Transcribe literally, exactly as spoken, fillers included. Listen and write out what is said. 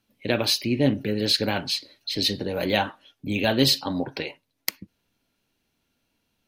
Era bastida en pedres grans, sense treballar, lligades amb morter.